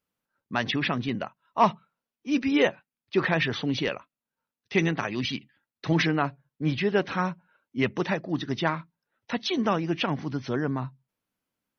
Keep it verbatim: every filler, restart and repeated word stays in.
满球上进的啊，一毕业就开始松懈了，天天打游戏。同时呢，你觉得他也不太顾这个家，他尽到一个丈夫的责任吗？